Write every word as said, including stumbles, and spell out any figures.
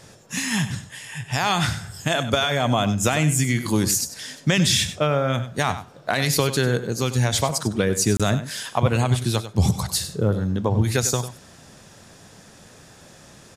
Herr, Herr Bergermann, seien Sie gegrüßt. Mensch, äh, ja, eigentlich sollte, sollte Herr Schwarzkugler jetzt hier sein, aber dann habe ich gesagt, boah Gott, äh, dann überbrücke ich das doch.